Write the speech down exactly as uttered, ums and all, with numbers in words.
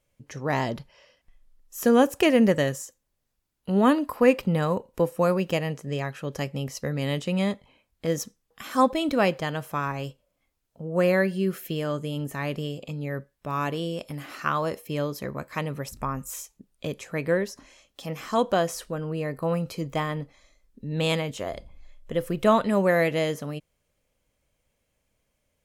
dread. So let's get into this. One quick note before we get into the actual techniques for managing it is helping to identify where you feel the anxiety in your body and how it feels or what kind of response it triggers can help us when we are going to then manage it. But if we don't know where it is and we